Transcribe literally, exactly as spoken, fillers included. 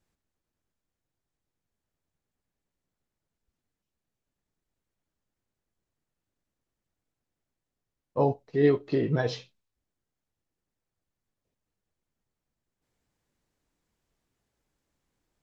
اوكي اوكي ماشي.